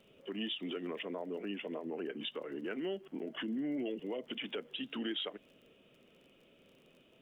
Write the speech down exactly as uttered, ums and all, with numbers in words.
Police nous a vu la gendarmerie, la gendarmerie a disparu également. Donc nous, on voit petit à petit tous les services